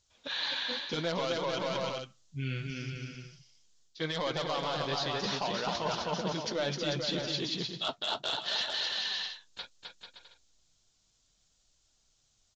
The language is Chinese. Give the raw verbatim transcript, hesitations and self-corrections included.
就那会儿，就那会儿，嗯嗯，就那会儿他爸妈还在睡觉，然后就突然进去。